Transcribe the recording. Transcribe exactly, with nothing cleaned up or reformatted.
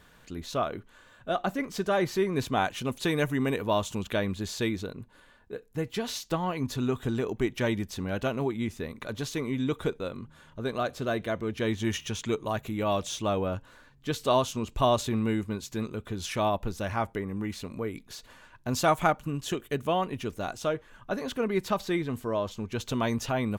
So, uh, I think today, seeing this match, and I've seen every minute of Arsenal's games this season, they're just starting to look a little bit jaded to me. I don't know what you think. I just think you look at them. I think like today, Gabriel Jesus just looked like a yard slower. Just Arsenal's passing movements didn't look as sharp as they have been in recent weeks. And Southampton took advantage of that. So I think it's going to be a tough season for Arsenal just to maintain the